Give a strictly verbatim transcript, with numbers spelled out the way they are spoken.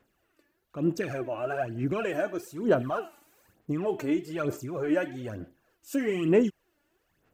咁即係話啦，如果你係一個小人物，你屋企只有少許一二人，雖然你